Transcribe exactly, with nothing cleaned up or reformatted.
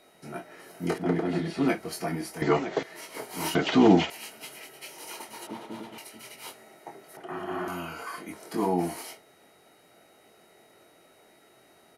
Niech nam jakiś rysunek powstanie z tego, że tu, ach, i tu.